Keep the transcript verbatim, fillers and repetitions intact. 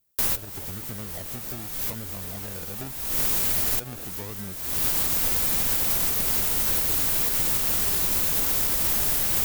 Pozrite si, my sme noví vlastníci, pamätám nové redy. Poďme si pohodnúť.